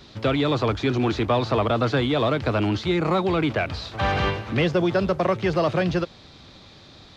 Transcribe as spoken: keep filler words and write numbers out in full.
Victòria a les eleccions municipals celebrades ahir alhora que denuncia irregularitats. Més de vuitanta parròquies de la franja de...